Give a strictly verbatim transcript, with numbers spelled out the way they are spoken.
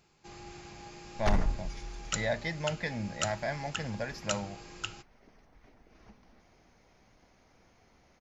فاهمك فاهم. هي اكيد ممكن يعني فاهم، ممكن المدرس لو